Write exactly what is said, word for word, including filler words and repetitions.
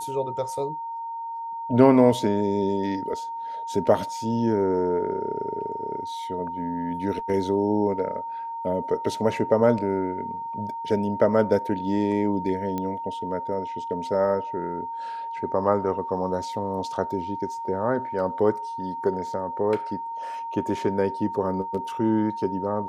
ce genre de personne? Non, non, c'est bah, c'est c'est parti euh, sur du, du réseau, là, hein, pa- parce que moi je fais pas mal de, j'anime pas mal d'ateliers ou des réunions de consommateurs, des choses comme ça. Je, je fais pas mal de recommandations stratégiques, et cetera. Et puis un pote qui connaissait un pote qui, qui était chez Nike pour un autre truc, qui a dit ben